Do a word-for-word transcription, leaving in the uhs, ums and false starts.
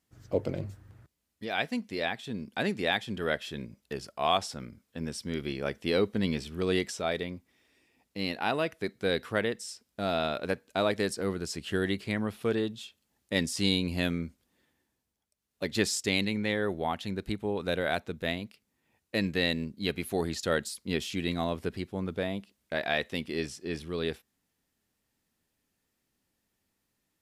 opening. Yeah, I think the action I think the action direction is awesome in this movie. Like the opening is really exciting. And I like the, the credits. Uh, that I like that it's over the security camera footage and seeing him like just standing there watching the people that are at the bank. And then, yeah, before he starts, you know, shooting all of the people in the bank, I, I think is is really a